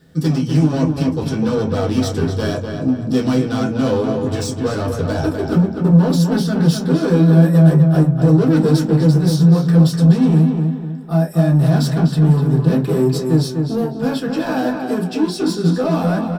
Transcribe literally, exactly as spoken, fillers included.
something that you want people to know about Easter that they might not know just right off the bat? The, the, the most misunderstood, uh, and I, I deliver this because this is what comes to me uh, and has come to me over the decades, is, well, Pastor Jack, if Jesus is God,